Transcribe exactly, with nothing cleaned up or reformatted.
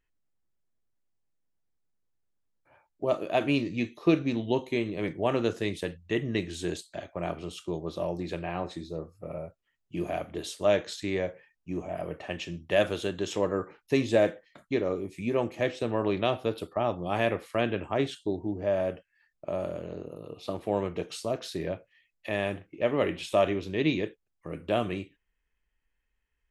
Well, I mean, you could be looking I mean, one of the things that didn't exist back when I was in school was all these analyses of, uh, you have dyslexia, you have attention deficit disorder, things that, you know, if you don't catch them early enough, that's a problem. I had a friend in high school who had, uh, some form of dyslexia, and everybody just thought he was an idiot or a dummy.